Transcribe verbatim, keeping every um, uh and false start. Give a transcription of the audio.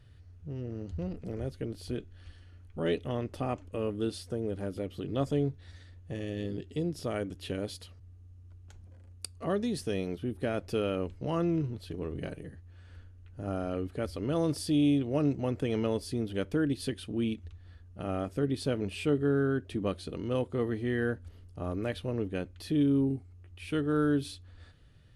Mm-hmm. And that's going to sit right on top of this thing that has absolutely nothing. And inside the chest are these things. We've got uh, one, let's see, what do we got here? Uh, we've got some melon seed, one one thing of melon seeds. We've got thirty-six wheat, uh, thirty-seven sugar, two buckets of milk over here. Uh, next one, we've got two sugars,